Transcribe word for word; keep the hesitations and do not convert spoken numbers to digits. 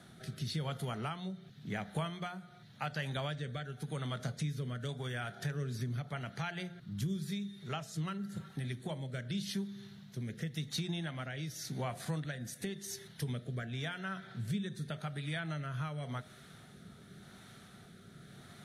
Hakikishia watu wa Lamu ya kwamba hata ingawaje bado tuko na matatizo madogo ya terrorism hapa na pale. Juzi, last month, nilikuwa Mogadishu. Tumeketi chini na marais wa frontline states. Tumekubaliana vile tutakabiliana na hawa